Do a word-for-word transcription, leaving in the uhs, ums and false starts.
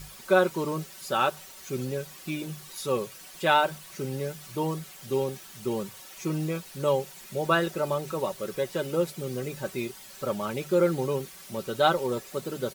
उपकार करून सात शुन्य तीन स चार शुन्य दोन दोन दोन शुन्य णव मोबायल क्रमांक वापरप्याच्या लस नोंदणी खातीर प्रमाणीकरण म्हणून मतदार ओळखपत्र